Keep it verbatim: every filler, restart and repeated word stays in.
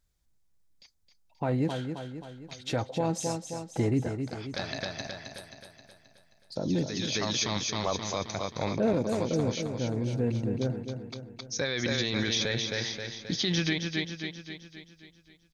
Hayır. Jaguars Derrida. Sen de yüzde elli şansın vardı zaten. Evet, evet, evet. Yani yüzde elli. Sevebileceğin bir şey. İkinci dünya.